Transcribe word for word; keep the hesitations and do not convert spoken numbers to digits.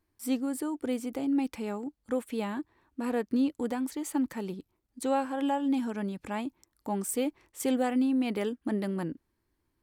जिगुजौ ब्रैजिदाइन मायथाइयाव, रफीआ भारतनि उदांस्री सानखालि जवाहरलाल नेहरूनिफ्राय गंसे सिलभारनि मेडेल मोनदोंमोन।